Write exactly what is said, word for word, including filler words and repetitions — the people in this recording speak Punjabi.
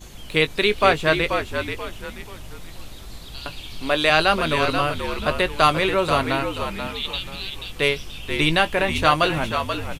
ਖੇਤਰੀ ਭਾਸ਼ਾ ਦੇ ਮਲਿਆਲਾ ਮਨੋਰਮਾ ਅਤੇ ਤਾਮਿਲ ਰੋਜ਼ਾਨਾ ਤੇ ਦੀਨਾਕਰਨ ਸ਼ਾਮਲ ਹਨ।